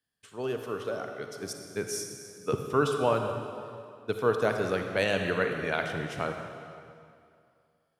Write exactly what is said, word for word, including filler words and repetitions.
It's really a first act. It's it's it's the first one the first act is like, bam, you're right in the action, you're trying